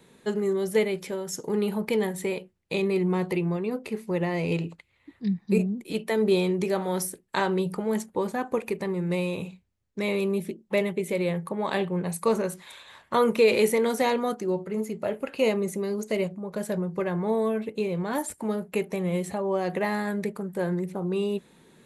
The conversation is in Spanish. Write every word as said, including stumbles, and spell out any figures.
los mismos derechos un hijo que nace en el matrimonio que fuera de él. Y, Ujú. y también, digamos, a mí como esposa, porque también me, me benefi- beneficiarían como algunas cosas, aunque ese no sea el motivo principal, porque a mí sí me gustaría como casarme por amor y demás, como que tener esa boda grande con toda mi familia.